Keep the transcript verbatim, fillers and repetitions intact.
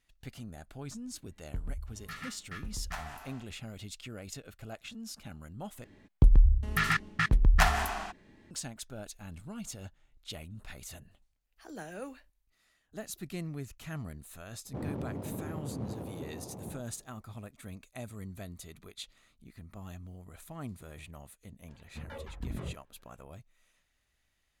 picking their poisons with their requisite histories, our English Heritage Curator of Collections, Cameron Moffat, expert and writer, Jane Peyton. Hello. Let's begin with Cameron first and go back thousands of years to the first alcoholic drink ever invented, which you can buy a more refined version of in English Heritage gift shops, by the way.